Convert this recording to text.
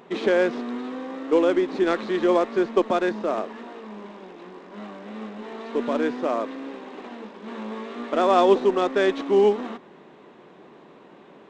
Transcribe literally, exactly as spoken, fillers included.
šest, do levici na křižovatce sto padesát. sto padesát. Pravá osm na téčku.